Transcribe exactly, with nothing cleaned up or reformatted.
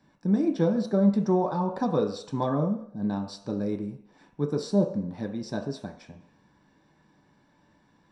"The Major is going to draw our covers tomorrow," announced the lady, with a certain heavy satisfaction.